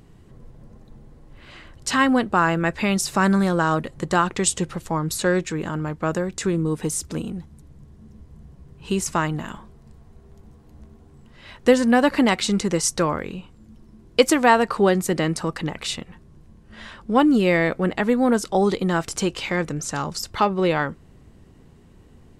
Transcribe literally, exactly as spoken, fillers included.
Time went by and my parents finally allowed the doctors to perform surgery on my brother to remove his spleen. He's fine now. There's another connection to this story. It's a rather coincidental connection. One year, when everyone was old enough to take care of themselves, probably our